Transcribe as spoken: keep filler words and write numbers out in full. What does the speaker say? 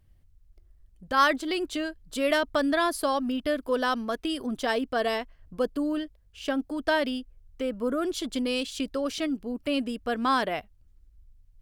दार्जिलिंग च, जेह्‌ड़ा पंदरां सौ मीटर कोला मती ऊँचाई पर ऐ, बलूत, शंकुधारी ते बुरुंश जनेह् शीतोश्ण बूह्‌टें दी भरमार ऐ।